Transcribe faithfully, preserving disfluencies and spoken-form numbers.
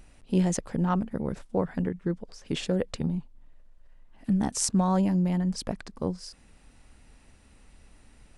He has a chronometer worth four hundred rubles. He showed it to me. And that small young man in spectacles,